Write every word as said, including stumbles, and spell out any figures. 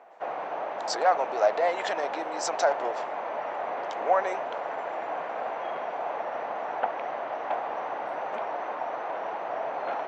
So y'all gonna be like, dang, you couldn't give me some type of warning?